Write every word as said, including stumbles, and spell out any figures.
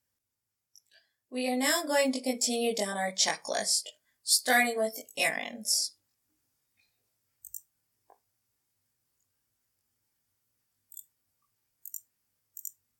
We are now going to continue down our checklist, starting with errands.